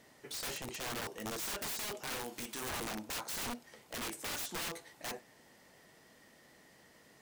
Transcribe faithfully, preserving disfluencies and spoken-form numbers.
Obsession channel. In this episode, I will be doing an unboxing and a first look at